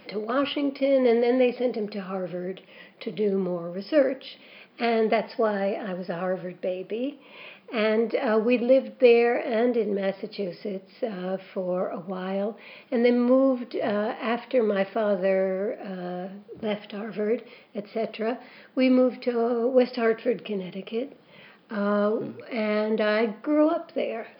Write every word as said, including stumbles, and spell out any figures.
to Washington, and then they sent him to Harvard to do more research. And that's why I was a Harvard baby. And uh, we lived there and in Massachusetts uh, for a while, and then moved uh, after my father uh, left Harvard, et cetera. We moved to West Hartford, Connecticut, uh, mm. and I grew up there.